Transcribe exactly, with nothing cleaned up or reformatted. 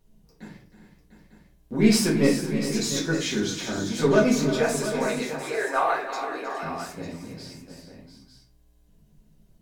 We submit these to Scripture's terms. So let me suggest this morning, if we are not doing these things,